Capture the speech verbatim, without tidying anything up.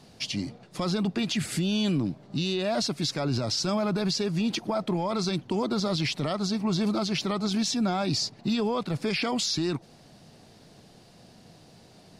fazendo pente fino, e essa fiscalização ela deve ser vinte e quatro horas em todas as estradas, inclusive nas estradas vicinais. E outra, fechar o cerco.